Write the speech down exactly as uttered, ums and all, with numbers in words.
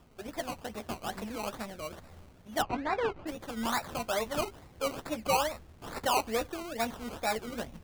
but you can also just not like ignore ten of those. The another trick you might hop over is to don't stop looking once you start eating.